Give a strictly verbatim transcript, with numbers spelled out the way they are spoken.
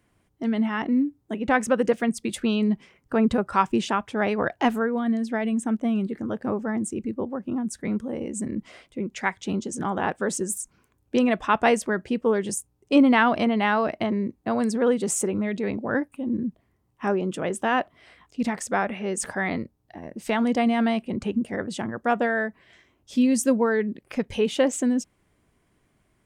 in Manhattan. Like he talks about the difference between going to a coffee shop to write where everyone is writing something and you can look over and see people working on screenplays and doing track changes and all that versus being in a Popeyes where people are just in and out, in and out, and no one's really just sitting there doing work and how he enjoys that. He talks about his current uh, family dynamic and taking care of his younger brother. He used the word capacious in this.